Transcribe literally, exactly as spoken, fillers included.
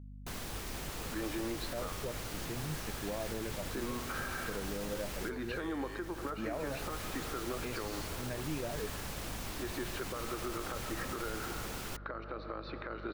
Bienvenidos a wyliczenie motywów naszej wdzięczności z pewnością jest jeszcze bardzo dużo takich, które każda z was i każdy